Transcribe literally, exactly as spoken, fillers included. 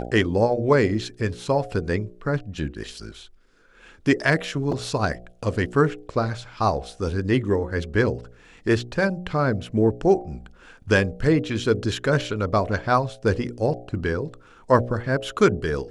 a long ways in softening prejudices. The actual site of a first-class house that a Negro has built is ten times more potent than pages of discussion about a house that he ought to build or perhaps could build.